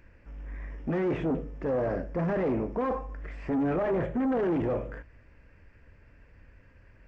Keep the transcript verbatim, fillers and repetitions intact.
Meisut tähän reilu kaksi, me väljas pimelisak.